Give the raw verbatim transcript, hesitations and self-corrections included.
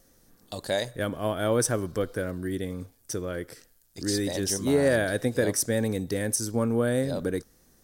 Okay. Yeah, I'm, I always have a book that I'm reading to like really Expand just, yeah, I think that yep. expanding in dance is one way, yep. but it,